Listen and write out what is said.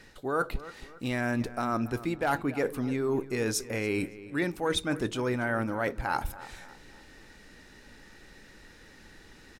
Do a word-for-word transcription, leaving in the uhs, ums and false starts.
work, and um, the feedback we get from you is a reinforcement that Julie and I are on the right path.